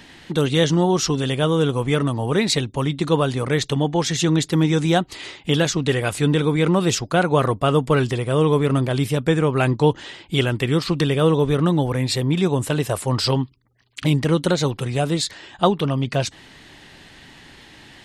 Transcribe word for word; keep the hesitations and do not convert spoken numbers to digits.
Dos días nuevos, subdelegado del Gobierno en Ourense. El político Valdeorrés tomó posesión este mediodía en la subdelegación del Gobierno de su cargo, arropado por el delegado del Gobierno en Galicia, Pedro Blanco, y el anterior subdelegado del Gobierno en Ourense, Emilio González Afonso, entre otras autoridades autonómicas.